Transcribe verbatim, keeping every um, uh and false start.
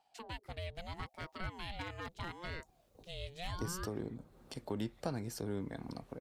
ゲストルーム結構立派なゲストルームやもんなこれ。